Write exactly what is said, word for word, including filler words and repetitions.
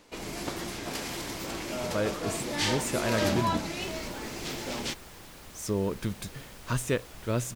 Weil es muss ja einer gewinnen. So, du, du hast ja, du hast